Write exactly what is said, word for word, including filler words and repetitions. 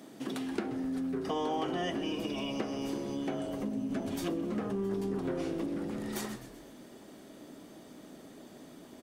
तो नहीं